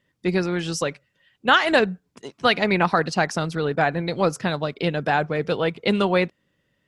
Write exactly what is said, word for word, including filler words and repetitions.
because it was just like, not in a, like, I mean, a heart attack sounds really bad, and it was kind of like in a bad way, but like in the way